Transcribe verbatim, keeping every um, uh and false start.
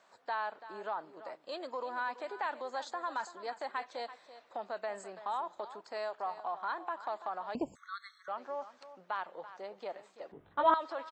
در ایران بوده. این گروه هکری در گذشته هم مسئولیت هک پمپ بنزین ها، خطوط راه آهن و کارخانه های ایران رو بر عهده گرفته بود. اما همونطور